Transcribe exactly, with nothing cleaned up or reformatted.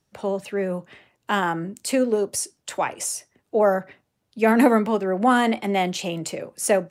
pull through um, two loops twice, or yarn over and pull through one and then chain two. So